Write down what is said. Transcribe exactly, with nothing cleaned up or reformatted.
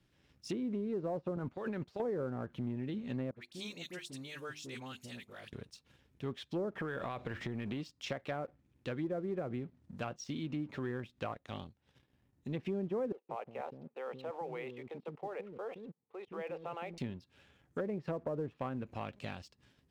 C E D is also an important employer in our community, and they have a keen interest in University of Montana graduates. To explore career opportunities, check out w w w dot c e d careers dot com. And if you enjoy this podcast, there are several ways you can support it. First, please rate us on iTunes. Ratings help others find the podcast.